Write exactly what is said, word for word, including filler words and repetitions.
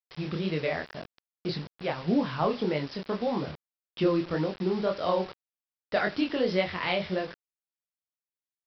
hybride werken. Is, ja, hoe houd je mensen verbonden? Joey Pernot noemt dat ook. De artikelen zeggen eigenlijk,